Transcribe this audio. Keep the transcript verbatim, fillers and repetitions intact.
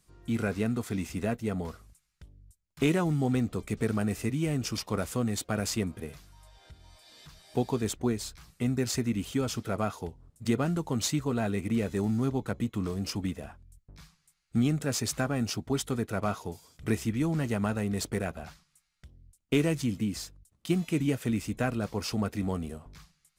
irradiando felicidad y amor. Era un momento que permanecería en sus corazones para siempre. Poco después, Ender se dirigió a su trabajo, llevando consigo la alegría de un nuevo capítulo en su vida. Mientras estaba en su puesto de trabajo, recibió una llamada inesperada. Era Yıldız, quien quería felicitarla por su matrimonio.